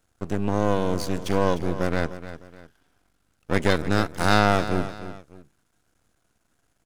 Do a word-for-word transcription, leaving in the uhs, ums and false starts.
خود ما ز جا ببرد، وگرنه عقل